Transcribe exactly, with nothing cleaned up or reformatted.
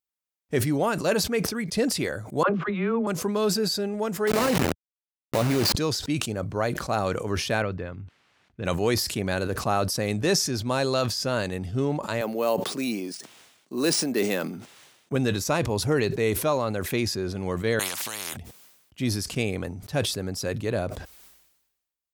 If you want, let us make three tents here, one for you, one for Moses, and one for Elijah." While he was still speaking, a bright cloud overshadowed them. Then a voice came out of the cloud saying, "This is my loved son, in whom I am well pleased. Listen to him." When the disciples heard it, they fell on their faces and were very afraid. Jesus came and touched them and said, "Get up."